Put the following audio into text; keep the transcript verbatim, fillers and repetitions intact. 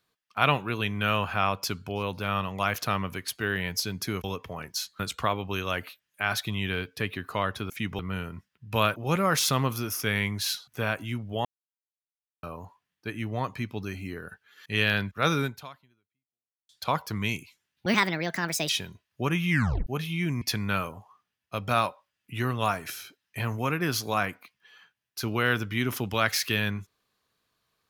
I don't really know how to boil down a lifetime of experience into bullet points. It's probably like asking you to take your car to the few bullet moon. But what are some of the things that you want to know, that you want people to hear? And rather than talking to the talk to me. We're having a real conversation. What do you what do you need to know about your life and what it is like to wear the beautiful black skin